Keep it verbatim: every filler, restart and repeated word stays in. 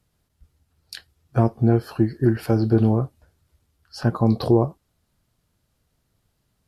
vingt-neuf rue Ulphace Benoist, cinquante-trois,